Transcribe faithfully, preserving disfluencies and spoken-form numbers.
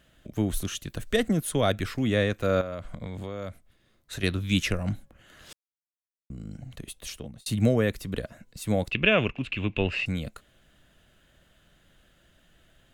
Вы услышите это в пятницу, а пишу я это в среду вечером. То есть что у нас? седьмого октября. седьмого октября в Иркутске выпал снег.